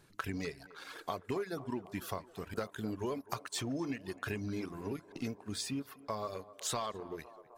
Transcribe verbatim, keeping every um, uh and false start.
Crimeea. Al doilea grup de factori, dacă ne luăm acțiunile Kremlinului, inclusiv a țarului